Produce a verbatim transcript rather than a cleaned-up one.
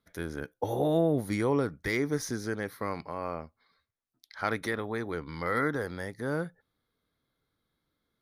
Is it? Oh, Viola Davis is in it from uh How to Get Away with Murder, nigga.